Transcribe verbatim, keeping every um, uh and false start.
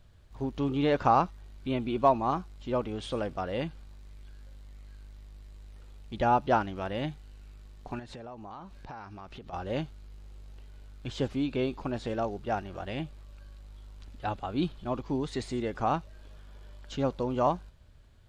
ခုတူညီတဲ့အခါ P N B အပေါက်မှာခြေထောက်တွေကိုဆွတ်လိုက်ပါတယ်မီတာပြနေပါတယ်ခုနှစ်ဆယ်လောက်မှာဖတ်မှာဖြစ်ပါတယ် H F V gain ခုနှစ်ဆယ်လောက်ကိုပြနေပါတယ်ရပါပြီနောက်တစ်ခုစစ်ဆေးတဲ့အခါခြေထောက်သုံးချောင်း